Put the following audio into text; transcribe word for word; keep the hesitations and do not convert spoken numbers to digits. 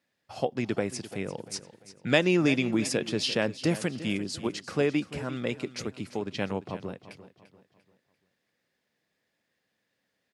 hotly debated field. Many leading researchers share different views, which clearly can make it tricky for the general public.